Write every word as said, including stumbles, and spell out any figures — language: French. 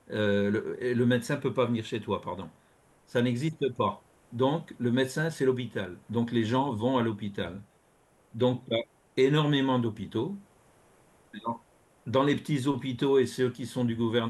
Euh, le, et le médecin ne peut pas venir chez toi, pardon. Ça n'existe pas. Donc, le médecin, c'est l'hôpital. Donc, les gens vont à l'hôpital. Donc, il y a énormément d'hôpitaux. Dans les petits hôpitaux et ceux qui sont du gouvernement,